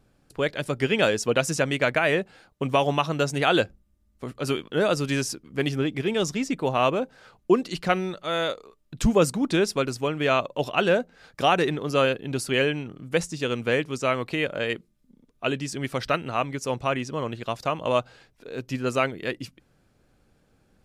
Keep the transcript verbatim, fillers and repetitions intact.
Projekt einfach geringer ist, weil das ist ja mega geil und warum machen das nicht alle? Also, ne, also dieses, wenn ich ein geringeres Risiko habe und ich kann, äh, tu was Gutes, weil das wollen wir ja auch alle, gerade in unserer industriellen, westlicheren Welt, wo wir sagen, okay, ey, alle, die es irgendwie verstanden haben, gibt es auch ein paar, die es immer noch nicht gerafft haben, aber äh, die da sagen, ja, ich